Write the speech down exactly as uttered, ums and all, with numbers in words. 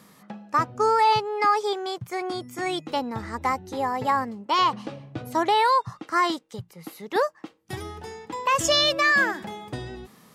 学園の秘密についてのハガキを読んで、それを解決するらしいな。